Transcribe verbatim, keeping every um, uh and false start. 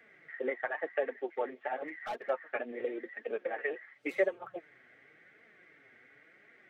சிலை கழக தடுப்பு போலீசாரும் பாதுகாப்பு கடமைகளை ஈடுபட்டிருக்கிறார்கள். விசேடமாக